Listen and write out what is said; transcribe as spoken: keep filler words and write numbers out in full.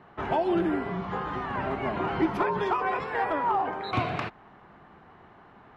Hold it in. He touched it right here.